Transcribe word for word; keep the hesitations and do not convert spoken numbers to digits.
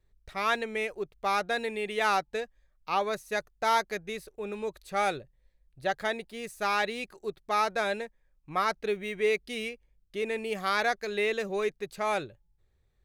थानमे उत्पादन निर्यात आवश्यकताक दिस उन्मुख छल, जखन कि साड़ीक उत्पादन मात्र विवेकी किननिहारक लेल होइत छल।